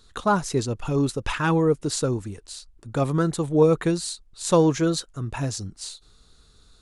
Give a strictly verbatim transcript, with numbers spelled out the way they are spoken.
classes opposed the power of the Soviets, the government of workers, soldiers and peasants.